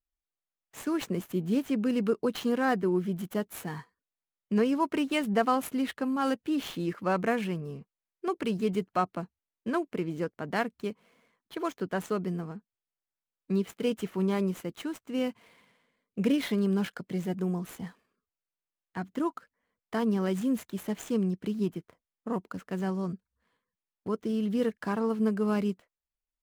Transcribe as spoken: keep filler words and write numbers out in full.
В сущности, дети были бы очень рады увидеть отца. Но его приезд давал слишком мало пищи их воображению. Ну, приедет папа, ну, привезет подарки. Чего ж тут особенного? Не встретив у няни сочувствия, Гриша немножко призадумался. «А вдруг Таня Лозинский совсем не приедет?» — робко сказал он. «Вот и Эльвира Карловна говорит.